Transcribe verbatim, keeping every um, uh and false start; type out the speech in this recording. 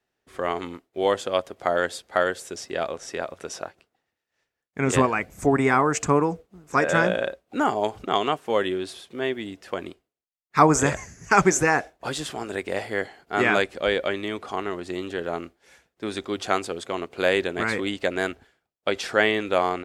from Warsaw to Paris, Paris to Seattle, Seattle to Sac. And it was yeah. what, like forty hours total flight uh, time? No, no, not forty. It was maybe twenty. How was yeah. that? How was that? I just wanted to get here. And yeah. like I, I knew Connor was injured and there was a good chance I was going to play the next right. week. And then I trained on